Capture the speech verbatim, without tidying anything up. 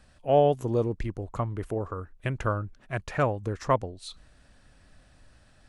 All the little people come before her, in turn, and tell their troubles.